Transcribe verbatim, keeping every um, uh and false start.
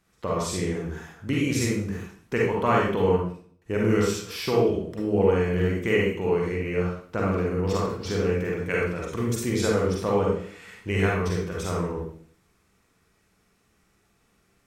taas siihen biisin tekotaitoon ja myös show-puoleen eli keikoihin ja tämän levyn osalta, kun siellä ei tietenkään mitään Springsteen-sävellystä ole, niin hän on sitten sanonut